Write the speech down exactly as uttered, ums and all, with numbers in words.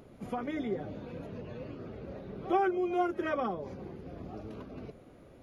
Familia. Todo el mundo al trabajo.